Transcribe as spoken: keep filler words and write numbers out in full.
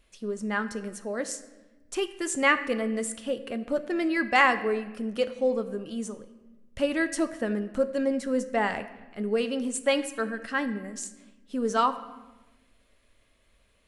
He was mounting his horse. "Take this napkin and this cake and put them in your bag where you can get hold of them easily." Peter took them and put them into his bag, and waving his thanks for her kindness, he was off